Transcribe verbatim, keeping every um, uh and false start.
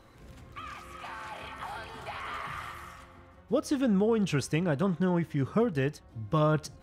What's even more interesting, I don't know if you heard it, but